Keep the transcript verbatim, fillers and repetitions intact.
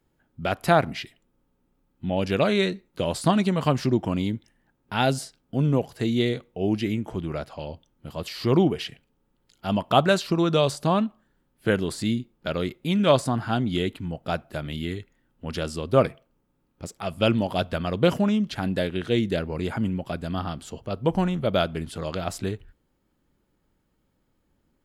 بدتر میشه. ماجرای داستانی که میخوایم شروع کنیم از اون نقطه اوج این کدورت‌ها میخواد شروع بشه. اما قبل از شروع داستان، فردوسی برای این داستان هم یک مقدمه مجزا داره. پس اول مقدمه رو بخونیم، چند دقیقه‌ای درباره همین مقدمه هم صحبت بکنیم و بعد بریم سراغ اصل